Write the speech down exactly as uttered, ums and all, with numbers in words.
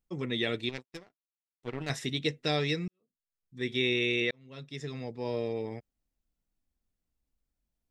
Bueno, ya lo que iba al tema, por una serie que estaba viendo, de que un weón que dice como por